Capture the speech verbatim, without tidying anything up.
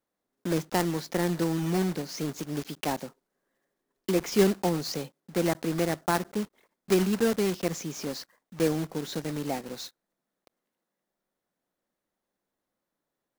Me están mostrando un mundo sin significado. Lección once de la primera parte del libro de ejercicios de Un Curso de Milagros.